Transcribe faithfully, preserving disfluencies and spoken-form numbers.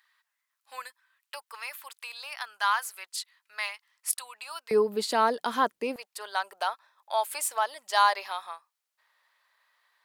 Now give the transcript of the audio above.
ਹੁਣ ਢੁਕਵੇਂ ਫੁਰਤੀਲੇ ਅੰਦਾਜ਼ ਵਿਚ ਮੈਂ ਸਟੂਡੀਓ ਦਿਓ ਵਿਸ਼ਾਲ ਅਹਾਤੇ ਵਿਚੋਂ ਲੰਘਦਾ ਆਫ਼ਿਸ ਵੱਲ ਜਾ ਰਿਹਾ ਹਾਂ.